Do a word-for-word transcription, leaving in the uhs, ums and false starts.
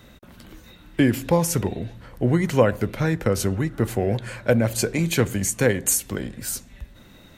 If possible, we'd like the papers a week before and after each of these dates, please.